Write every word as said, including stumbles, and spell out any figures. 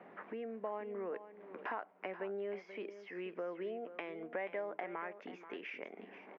Wimborne Road, Park Avenue Suites River Wing and Braddell M R T Station.